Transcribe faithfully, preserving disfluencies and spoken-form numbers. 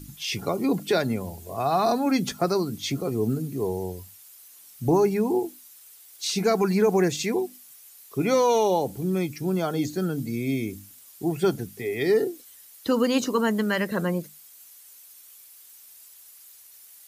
지갑이 없자니요. 아무리 찾아봐도 지갑이 없는겨. 뭐유? 지갑을 잃어버렸시오? 그려, 분명히 주머니 안에 있었는데 없었댔대. 두 분이 주고받는 말을 가만히